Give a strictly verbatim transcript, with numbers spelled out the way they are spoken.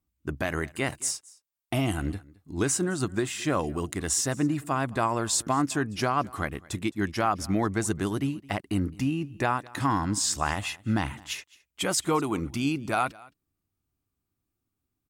the better it gets. And listeners of this show will get a seventy-five dollars sponsored job credit to get your jobs more visibility at Indeed.com slash match. Just go to Indeed.